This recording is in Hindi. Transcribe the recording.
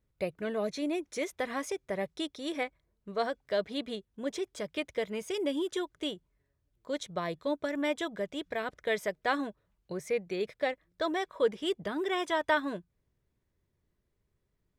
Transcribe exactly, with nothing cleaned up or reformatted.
टेक्नॉलोजी ने जिस तरह से तरक्की की है वह कभी भी मुझे चकित करने से नहीं चूकती। कुछ बाइकों पर मैं जो गति प्राप्त कर सकता हूँ उसे देख कर तो मैं खुद ही दंग रह जाता हूँ।